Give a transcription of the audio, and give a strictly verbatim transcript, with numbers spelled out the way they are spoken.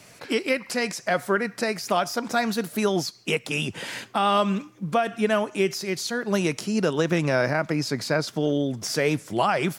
It, it takes effort. It takes thought. Sometimes it feels icky. Um, but, you know, it's it's certainly a key to living a happy, successful, safe life.